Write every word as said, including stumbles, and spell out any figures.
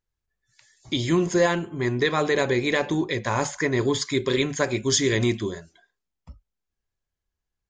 Iluntzean mendebaldera begiratu eta azken eguzki printzak ikusi genituen.